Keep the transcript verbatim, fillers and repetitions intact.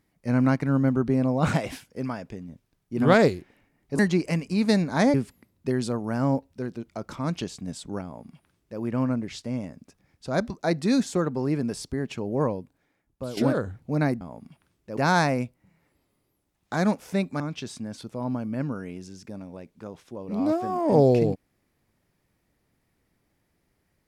and I'm not going to remember being alive, in my opinion. You know, right? Energy, and even I have, there's a realm, there's a consciousness realm that we don't understand. So I, I do sort of believe in the spiritual world, but sure. when, when I um, that die, I don't think my consciousness with all my memories is gonna like go float off. No. And, and